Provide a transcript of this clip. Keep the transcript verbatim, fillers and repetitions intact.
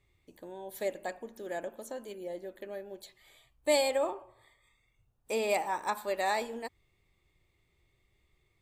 y como oferta cultural o cosas, diría yo que no hay mucha. Pero eh, a- afuera hay una